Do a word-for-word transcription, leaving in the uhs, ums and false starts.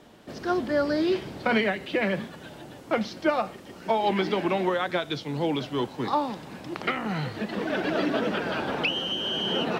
Let's go, Billy. Honey, I can't. I'm stuck. Oh, oh, Miss Noble, don't worry. I got this one. Hold this real quick. Oh.